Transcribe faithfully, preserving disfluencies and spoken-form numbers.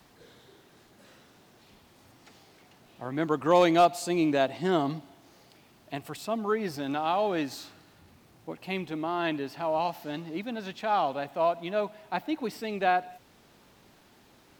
I remember growing up singing that hymn, and for some reason, I always, what came to mind is how often, even as a child, I thought, you know, I think we sing that